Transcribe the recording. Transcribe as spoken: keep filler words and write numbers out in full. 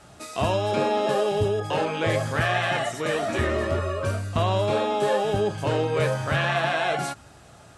Oh, only crabs will do. Oh, oh, with crabs.